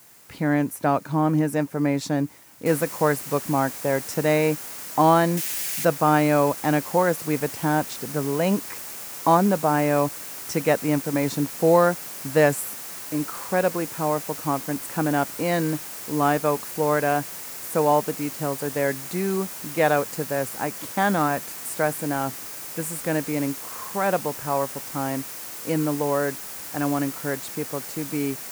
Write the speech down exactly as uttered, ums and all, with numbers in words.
parents dot com. His information is, of course, bookmarked there today on the bio. And, of course, we've attached the link on the bio to get the information for this incredibly powerful conference coming up in Live Oak, Florida. So all the details are there. Do get out to this. I cannot stress enough, this is going to be an incredible, powerful time in the Lord. And I want to encourage people to be